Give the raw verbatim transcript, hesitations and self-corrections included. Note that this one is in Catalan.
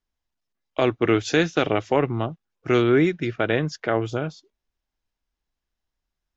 El procés de reforma produí diferents causes.